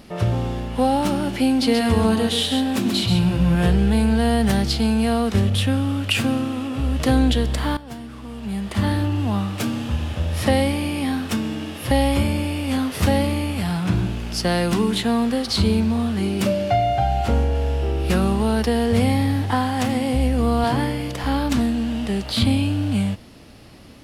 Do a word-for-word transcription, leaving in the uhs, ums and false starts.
我凭借我的深情认明了那仅有的住处，等着他来湖面探望。飞呀飞呀飞呀，在无穷的寂寞里有我的恋爱，我爱他们的经验。